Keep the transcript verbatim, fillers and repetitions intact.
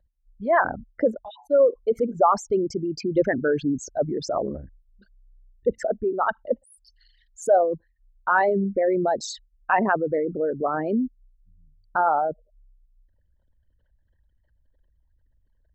Yeah, because also it's exhausting to be two different versions of yourself, if I'm being honest. So I'm very much, I have a very blurred line. Uh,